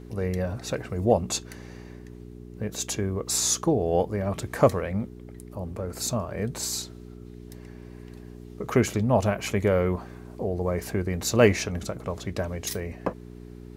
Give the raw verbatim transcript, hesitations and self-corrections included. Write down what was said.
the uh, section we want. It's to score the outer covering on both sides, but crucially not actually go all the way through the insulation, because that could obviously damage the